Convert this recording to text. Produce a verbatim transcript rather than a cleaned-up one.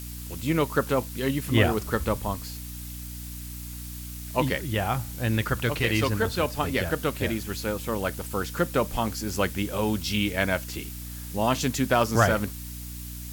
Well, do you know crypto? Are you familiar yeah. with CryptoPunks? Okay. Yeah, and the CryptoKitties. Okay, so CryptoPunks, yeah, yeah, CryptoKitties yeah. were sort of like the first. CryptoPunks is like the O G N F T, launched in two thousand seven. Right.